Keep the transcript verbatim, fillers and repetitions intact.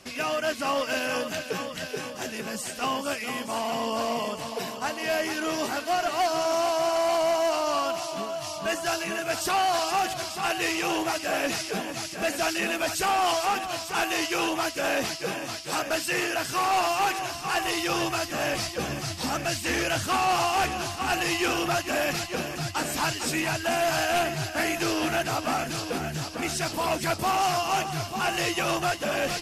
یار زائل علی مصداق ایمان علی ای روح قرآن بزنین به چاک علی اومده بزنین به چاک علی اومده همه زیر خاک علی اومده همه زیر خاک علی اومده از هر چیله میدون نبرد میشه پاک پاک علی اومده